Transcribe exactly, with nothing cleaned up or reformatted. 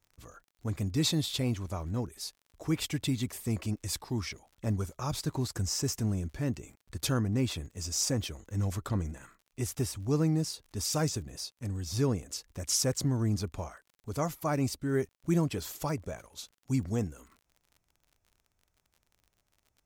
When conditions change without notice, quick strategic thinking is crucial. And with obstacles consistently impending, determination is essential in overcoming them. It's this willingness, decisiveness, and resilience that sets Marines apart. With our fighting spirit, we don't just fight battles, we win them.